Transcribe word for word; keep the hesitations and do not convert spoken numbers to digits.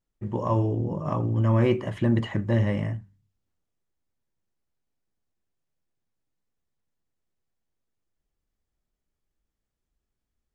او او نوعية افلام بتحبها يعني.